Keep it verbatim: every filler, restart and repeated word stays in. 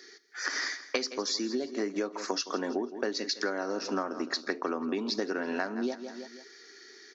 És possible que el lloc fos conegut pels exploradors nòrdics precolombins de Groenlàndia.